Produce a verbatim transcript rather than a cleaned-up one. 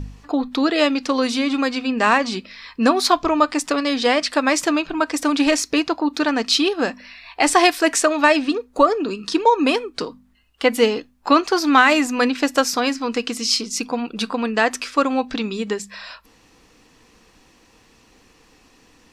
a cultura e a mitologia de uma divindade, não só por uma questão energética, mas também por uma questão de respeito à cultura nativa, essa reflexão vai vir quando? Em que momento? Quer dizer, quantas mais manifestações vão ter que existir de comunidades que foram oprimidas,